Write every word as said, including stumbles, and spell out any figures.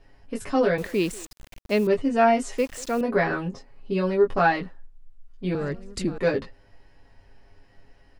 His color increased, and with his eyes fixed on the ground, he only replied, "You are too good."